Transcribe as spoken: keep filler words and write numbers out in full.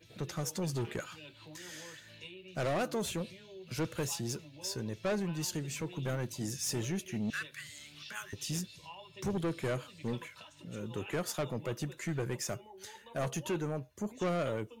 notre instance Docker. Alors attention, je précise, ce n'est pas une distribution Kubernetes, c'est juste une A P I Kubernetes pour Docker. Donc euh, Docker sera compatible Kube avec ça. Alors tu te demandes pourquoi euh,